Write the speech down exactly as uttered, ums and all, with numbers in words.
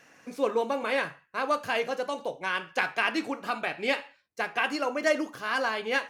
ส่วนรวมบ้างไหมอะฮะว่าใครเขาจะต้องตกงานจากการที่คุณทำแบบเนี้ยจากการที่เราไม่ได้ลูกค้ารายเนี้ย